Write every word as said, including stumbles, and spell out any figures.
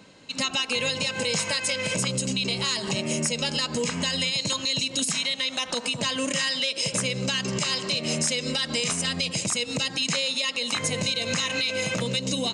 Tapa geroldia prestatzen, zeintzuk nire alde. Zenbat lapurtalde, non gelditu ziren hainbat okita lurralde. Zenbat kalte, zenbat esate, zenbat ideia gelditzen diren barne. Momentua